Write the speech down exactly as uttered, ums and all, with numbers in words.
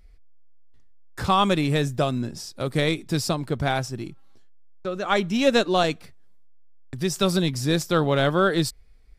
Comedy has done this, okay, to some capacity. So the idea that, like, this doesn't exist or whatever is